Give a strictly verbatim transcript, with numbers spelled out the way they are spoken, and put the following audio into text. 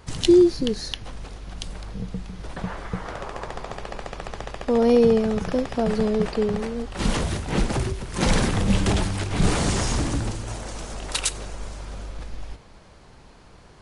Jesus. Oi, eu quero fazer aqui.